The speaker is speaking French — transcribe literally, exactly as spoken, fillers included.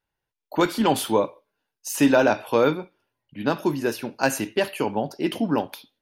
Quoi qu'il en soit, c'est là la preuve d'une improvisation assez perturbante et troublante.